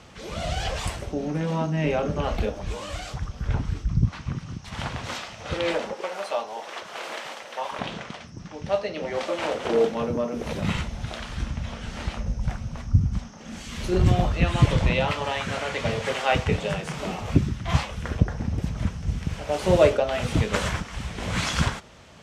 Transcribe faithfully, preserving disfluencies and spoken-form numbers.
これはね、やるなって思った。これ、わかります？あの、ま、縦にも横にもこう丸々みたいな。普通のエアマットってエアのラインが縦か横に入ってるじゃないですか。だからそうはいかないんですけど。